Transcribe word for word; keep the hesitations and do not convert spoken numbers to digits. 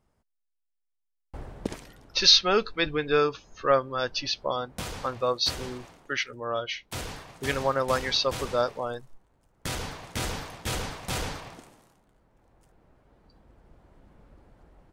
To smoke mid-window from uh, T-spawn on Valve's new version of Mirage. You're going to want to align yourself with that line.